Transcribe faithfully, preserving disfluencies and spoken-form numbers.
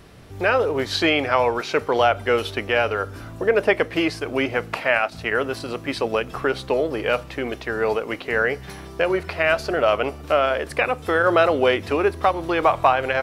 Now that we've seen how a reciprolap goes together, we're going to take a piece that we have cast here. This is a piece of lead crystal, the F two material that we carry, that we've cast in an oven. Uh, it's got a fair amount of weight to it. It's probably about five and a half